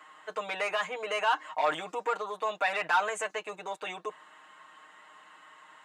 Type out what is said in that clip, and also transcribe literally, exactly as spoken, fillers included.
तो मिलेगा ही मिलेगा। और यूट्यूब पर तो दोस्तों हम पहले डाल नहीं सकते क्योंकि दोस्तों यूट्यूब